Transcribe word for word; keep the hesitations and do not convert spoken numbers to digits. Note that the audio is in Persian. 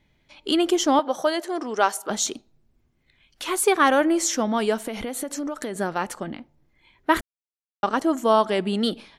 اینه که شما با خودتون رو راست باشین. کسی قرار نیست شما یا فهرستتون رو قضاوت کنه. وقتی واقعیت و واقع بینی